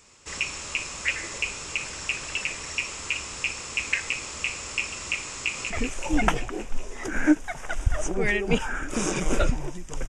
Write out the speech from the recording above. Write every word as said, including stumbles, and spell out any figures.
Squirted me.